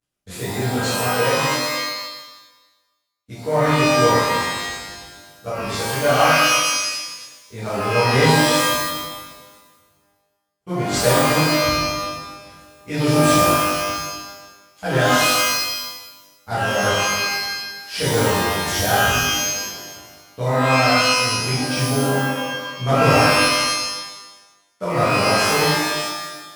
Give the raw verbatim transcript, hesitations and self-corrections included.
Seguindo essa matéria e corre de corpo da Polícia Federal, inauguralmente, do Ministério Público e do Judiciário. Aliás, agora, chegando no Judiciário, torna um ritmo natural. Então, natural